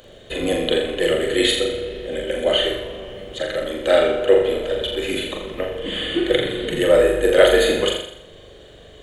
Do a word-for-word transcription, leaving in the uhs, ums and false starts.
entendimiento entero de Cristo en el lenguaje sacramental propio, tan específico, ¿no? que, que lleva de, detrás de sí, pues